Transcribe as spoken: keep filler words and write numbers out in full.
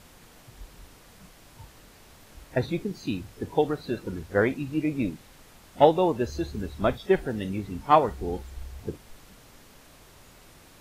As you can see, the Cobra system is very easy to use. Although this system is much different than using power tools, the